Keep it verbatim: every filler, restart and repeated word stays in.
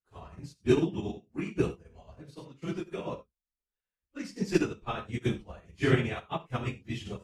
kinds build or rebuild their lives on the truth of God. Please consider the part you can play during our upcoming Vision of